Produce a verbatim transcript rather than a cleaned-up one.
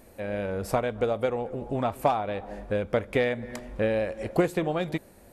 Eh, sarebbe davvero un, un affare, eh, perché eh, questo è il momento in